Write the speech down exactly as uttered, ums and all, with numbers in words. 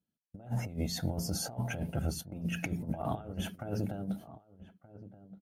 Matthews was the subject of a speech given by Irish President, Irish President